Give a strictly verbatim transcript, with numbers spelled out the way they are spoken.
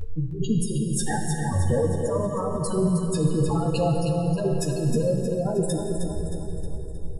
Take your time, take your time, take your time, take your time, take your time.